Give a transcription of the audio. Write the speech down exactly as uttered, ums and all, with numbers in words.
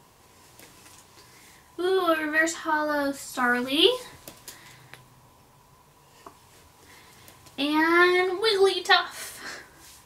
Ooh, a reverse hollow Starly. And Wigglytuff.